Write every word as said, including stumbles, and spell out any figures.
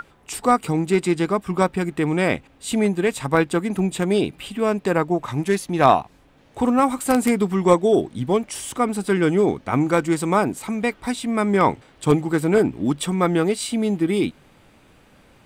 추가 경제 제재가 불가피하기 때문에 시민들의 자발적인 동참이 필요한 때라고 강조했습니다. 코로나 확산세에도 불구하고 이번 추수감사절 연휴 남가주에서만 삼백팔십만 명, 전국에서는 오천만 명의 시민들이